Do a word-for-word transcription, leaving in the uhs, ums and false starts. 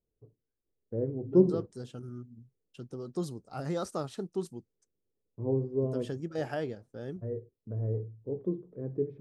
فاهم؟ وبتظبط. بالظبط، عشان عشان تبقى تظبط، هي اصلا عشان تظبط. هو انت مش بالظبط. هتجيب اي حاجه، فاهم؟ ده هي ده هي وبتظبط، هي بتمشي